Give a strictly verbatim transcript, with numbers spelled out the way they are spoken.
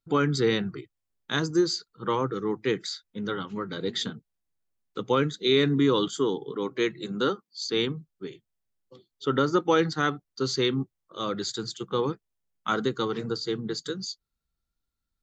Points A and B. As this rod rotates in the downward direction, the points A and B also rotate in the same way. So does the points have the same uh, distance to cover? Are they covering the same distance?